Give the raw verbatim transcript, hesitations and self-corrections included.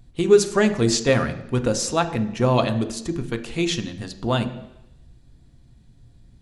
He was frankly staring, with a slackened jaw and with stupefaction in his blank